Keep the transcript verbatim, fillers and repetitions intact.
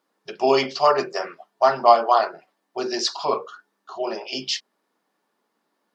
The boy prodded them one by one with his crook, calling each